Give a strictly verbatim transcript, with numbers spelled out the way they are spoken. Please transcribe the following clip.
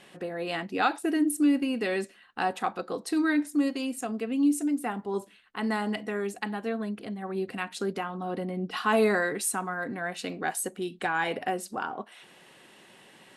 berry antioxidant smoothie, there's a tropical turmeric smoothie. So I'm giving you some examples. And then there's another link in there where you can actually download an entire summer nourishing recipe guide as well.